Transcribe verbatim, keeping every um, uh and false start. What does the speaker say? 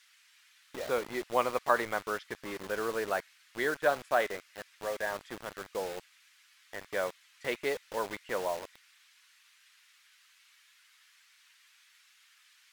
Yes. So you, one of the party members could be literally like, we're done fighting, and throw down two hundred gold, and go, take it, or we kill all of you.